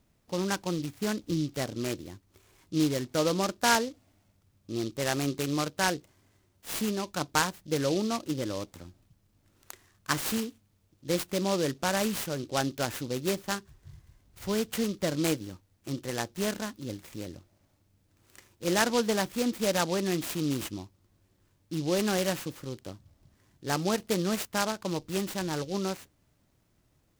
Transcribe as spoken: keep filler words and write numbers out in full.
con una condición intermedia, ni del todo mortal, ni enteramente inmortal, sino capaz de lo uno y de lo otro. Así, de este modo, el paraíso, en cuanto a su belleza, fue hecho intermedio entre la tierra y el cielo. El árbol de la ciencia era bueno en sí mismo, y bueno era su fruto. La muerte no estaba, como piensan algunos,